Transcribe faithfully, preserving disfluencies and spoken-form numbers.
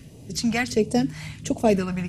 için gerçekten çok faydalı bir